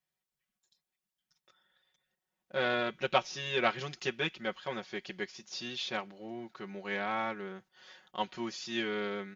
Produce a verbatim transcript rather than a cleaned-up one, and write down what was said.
Euh, la partie, la région de Québec, mais après on a fait Québec City, Sherbrooke, Montréal, euh, un peu aussi euh,